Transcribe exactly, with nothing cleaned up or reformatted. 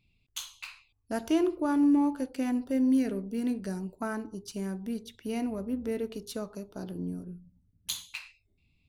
Latin kwan mo keken pe myero bino i gang kwan i ceng abic pien wabibedo ki coke pa lunyolo.